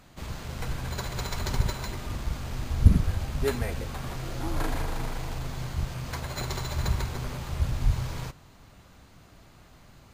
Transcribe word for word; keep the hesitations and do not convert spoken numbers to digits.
Did make it.